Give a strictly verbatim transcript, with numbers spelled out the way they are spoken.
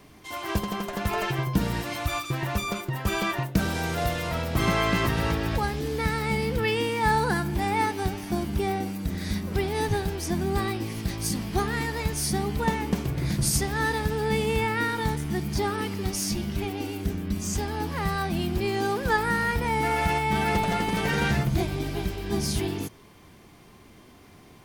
Streets